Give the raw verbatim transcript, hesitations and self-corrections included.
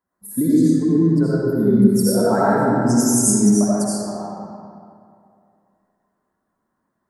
Pflicht und unsere Privileg zur Erreichung dieses Ziels beizutragen.